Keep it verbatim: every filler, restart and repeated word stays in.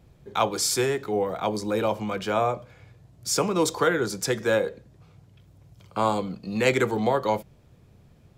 I was sick or I was laid off from my job, some of those creditors would take that um, negative remark off